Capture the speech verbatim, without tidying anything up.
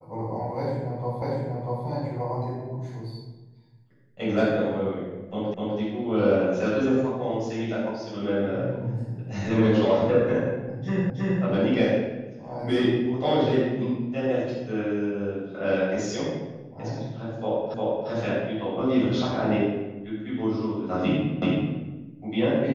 En en vrai, fais un temps, fais un temps fin et tu vas rater beaucoup de choses. Exactement, oui, oui. Donc, donc du coup, euh, c'est la deuxième fois qu'on s'est mis d'accord sur le même, euh, le même choix. Ah bah nickel. Ouais, c'est Mais pourtant, j'ai une dernière petite euh, pr- euh, question. Est-ce que ouais. tu préfères, préfères plutôt revivre chaque année le plus beau jour de ta vie ou bien